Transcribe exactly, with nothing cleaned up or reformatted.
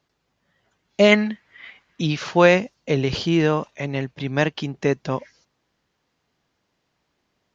En y fue elegido en el primer quinteto All-American.